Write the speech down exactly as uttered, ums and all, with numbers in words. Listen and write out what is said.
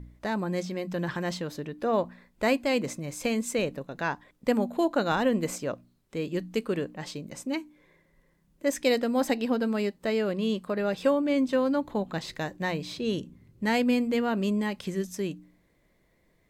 たマネジメントの話をすると、大体ですね、先生とかが、でも効果があるんですよって言ってくるらしいんですね。ですけれども、先ほども言ったように、これは表面上の効果しかないし、内面ではみんな傷ついて、